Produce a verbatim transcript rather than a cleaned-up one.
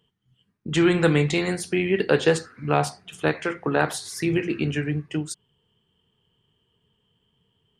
During the maintenance period, a jet blast deflector collapsed, severely injuring two sailors.